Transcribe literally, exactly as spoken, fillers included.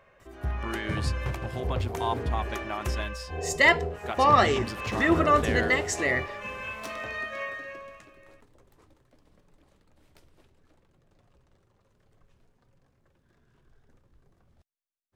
Brews, a whole bunch of off-topic nonsense. Step Got five. Moving on there. to the next layer.